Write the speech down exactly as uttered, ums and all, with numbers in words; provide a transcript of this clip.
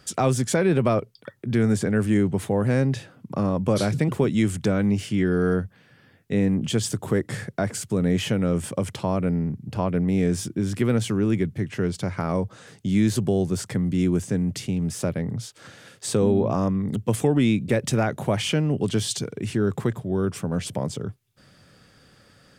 I was excited about doing this interview beforehand, uh, but I think what you've done here in just a quick explanation of of Todd and Todd and me is is given us a really good picture as to how usable this can be within team settings. So um, before we get to that question, we'll just hear a quick word from our sponsor.